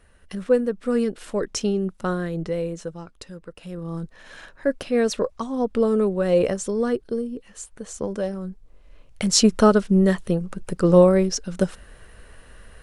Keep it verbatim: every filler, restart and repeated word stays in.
And when the brilliant fourteen fine days of October came on, her cares were all blown away as lightly as thistledown, and she thought of nothing but the glories of the